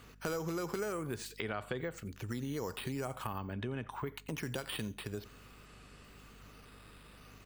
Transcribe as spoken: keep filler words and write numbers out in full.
Hello, hello, hello. This is Adolf Vega from three D or two D dot com and doing a quick introduction to this